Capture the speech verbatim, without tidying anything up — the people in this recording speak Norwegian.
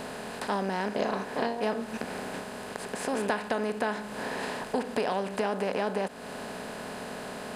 Amen. Ja. Ja. Så sterkt, Anita. Oppi alt, ja det, ja det